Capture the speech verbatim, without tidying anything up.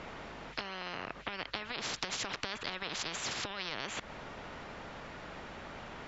uh on the average the shortest average is four years